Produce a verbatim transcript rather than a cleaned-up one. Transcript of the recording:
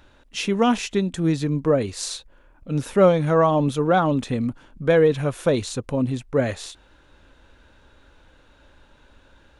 She rushed into his embrace, and throwing her arms around him, buried her face upon his breast.